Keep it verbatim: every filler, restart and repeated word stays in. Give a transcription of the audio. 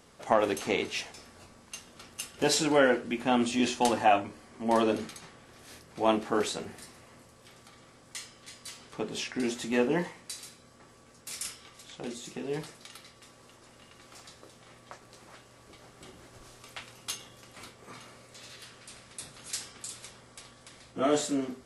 part of the cage. This is where it becomes useful to have more than one person. Put the screws together, sides together. Noticing